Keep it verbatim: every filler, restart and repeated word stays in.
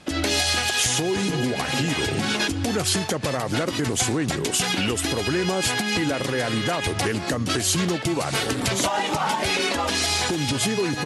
Soy Guajiro, una cita para hablar de los sueños, los problemas y la realidad del campesino cubano. Soy Guajiro. Conducido y